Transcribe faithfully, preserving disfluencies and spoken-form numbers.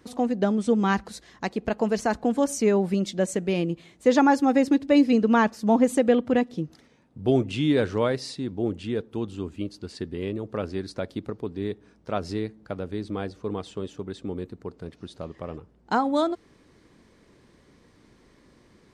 Nós convidamos o Marcos aqui para conversar com você, ouvinte da C B N. Seja mais uma vez muito bem-vindo, Marcos. Bom recebê-lo por aqui. Bom dia, Joyce. Bom dia a todos os ouvintes da C B N. É um prazer estar aqui para poder trazer cada vez mais informações sobre esse momento importante para o Estado do Paraná. Há um ano...